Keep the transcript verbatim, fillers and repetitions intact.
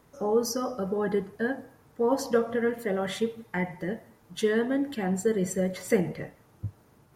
Also awarded a postdoctoral fellowship at the German Cancer Research Center.